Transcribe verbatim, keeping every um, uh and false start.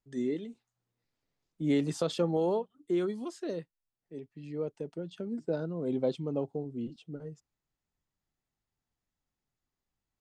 dele e ele só chamou eu e você. Ele pediu até pra eu te avisar, não? Ele vai te mandar o convite, mas...